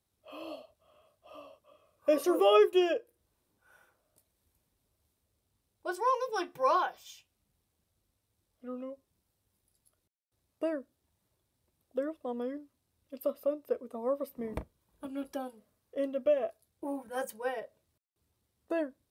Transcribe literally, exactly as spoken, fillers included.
I survived it! What's wrong with my brush? I don't know. There. There's my moon. It's a sunset with a harvest moon. I'm not done. And a bat. Ooh, that's wet. There.